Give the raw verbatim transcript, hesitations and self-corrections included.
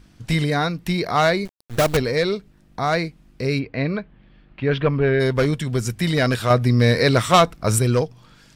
טיליאן, T I L L I A N, כי יש גם ביוטיוב איזה טיליאן אחד עם L אחת, אז זה לא.